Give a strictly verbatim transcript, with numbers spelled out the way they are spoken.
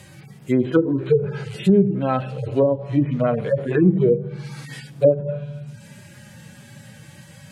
He took a huge amount of wealth, huge amount of effort into it. But